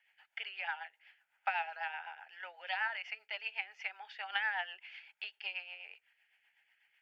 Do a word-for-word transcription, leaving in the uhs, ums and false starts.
criar para lograr esa inteligencia emocional y que